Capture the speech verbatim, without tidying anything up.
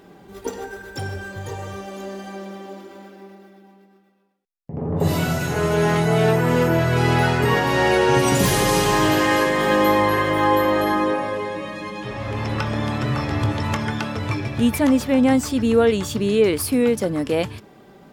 이천이십일 년 십이월 이십이일 수요일 저녁에